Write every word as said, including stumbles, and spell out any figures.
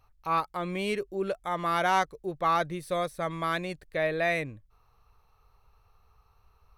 आ अमीर उल अमाराक उपाधिसँ सम्मानित कयलनि।